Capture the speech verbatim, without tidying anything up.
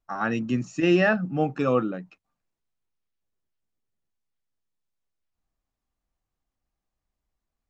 عن الجنسية ممكن أقول لك.